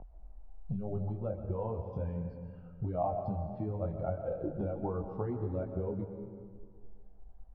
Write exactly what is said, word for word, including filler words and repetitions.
You know, when we let go of things, we often feel like I, that we're afraid to let go